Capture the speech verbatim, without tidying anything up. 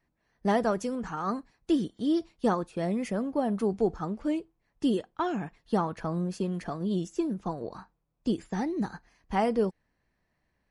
来到经堂，第一要全神贯注不旁窥，第二要诚心诚意信奉我，第三呢，排队